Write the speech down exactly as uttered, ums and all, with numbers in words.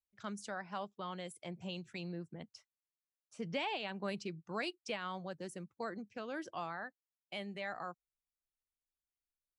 it comes to our health, wellness, and pain-free movement. Today, I'm going to break down what those important pillars are, and there are